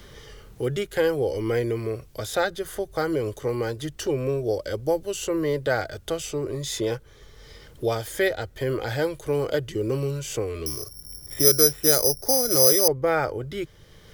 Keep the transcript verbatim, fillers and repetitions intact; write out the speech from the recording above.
Odi kan wɔ ɔman no mu, Ɔsagyefo Kwame Nkrumah gye too mu wɔ ɛbɔ bosome da a ɛtɔ so nsia wɔ afe apem ahenkron aduonum nson no mu. Theodosia Oko na ɔyɛ ɔba a odi